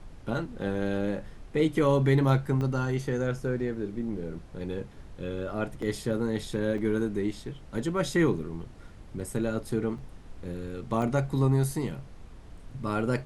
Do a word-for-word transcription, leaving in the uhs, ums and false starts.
Ben eee, belki o benim hakkımda daha iyi şeyler söyleyebilir, bilmiyorum. Hani eee, artık eşyadan eşyaya göre de değişir. Acaba şey olur mu? Mesela atıyorum, eee, bardak kullanıyorsun ya. Bardak